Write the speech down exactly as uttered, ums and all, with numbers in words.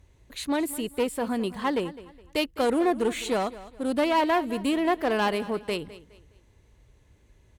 लक्ष्मण सीतेसह निघाले ते करुण दृश्य हृदयाला विदीर्ण करणारे होते.